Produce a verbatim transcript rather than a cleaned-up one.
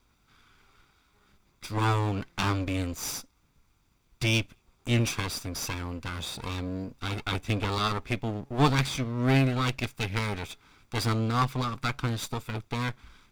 drone ambience, deep, interesting sound that um, I, I think a lot of people would actually really like if they heard it. There's an awful lot of that kind of stuff out there.